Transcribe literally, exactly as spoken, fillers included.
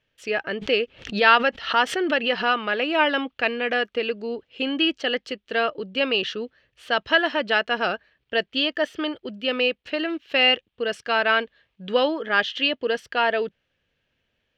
स्य अन्ते यावत् हासन्वर्यः मलयाळम् कन्नड तेलुगु हिन्दी चलच्चित्र उद्यमेषु सफलः जातः, प्रत्येकस्मिन् उद्यमे फिल्म् फेर् पुरस्कारान्, द्वौ राष्ट्रियपुरस्कारौ